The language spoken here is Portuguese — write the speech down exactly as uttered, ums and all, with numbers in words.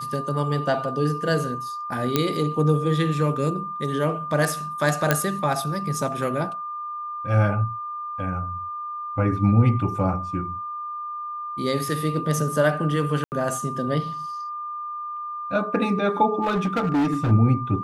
tentando aumentar para dois mil e trezentos. Aí, ele, quando eu vejo ele jogando, ele joga, parece, faz parecer fácil, né? Quem sabe jogar. É, é, faz muito fácil. E aí você fica pensando, será que um dia eu vou jogar assim também? É aprender a calcular de cabeça muito.